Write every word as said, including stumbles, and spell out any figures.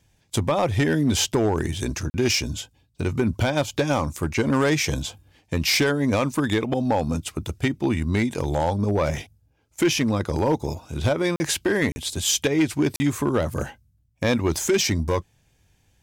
It's about hearing the stories and traditions that have been passed down for generations and sharing unforgettable moments with the people you meet along the way. Fishing like a local is having an experience that stays with you forever. And with FishingBook,